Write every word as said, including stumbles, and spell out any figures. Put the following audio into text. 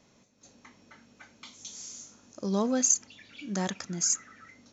lowest darkness